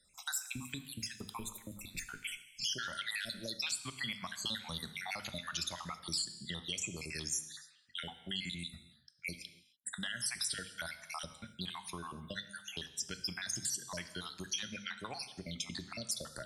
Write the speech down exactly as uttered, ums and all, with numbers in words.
Like just looking at my phone, like how can I just talk about this? You know, yesterday is like we like gymnastics started back up, you know, for one kids, but gymnastics like the, the gym that my girl is going to did not start back.